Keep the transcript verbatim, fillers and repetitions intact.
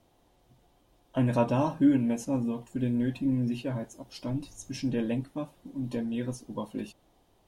Ein Radar-Höhenmesser sorgt für den nötigen Sicherheitsabstand zwischen der Lenkwaffe und der Meeresoberfläche.